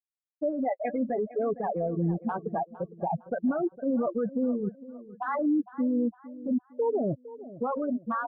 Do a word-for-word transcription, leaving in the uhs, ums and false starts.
say that everybody feels that way when we talk about success, but mostly what we're doing is trying to consider what would happen